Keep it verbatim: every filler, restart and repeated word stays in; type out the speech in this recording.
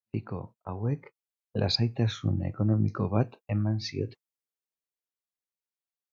Mediku hauek lasaitasun ekonomiko bat eman zioten.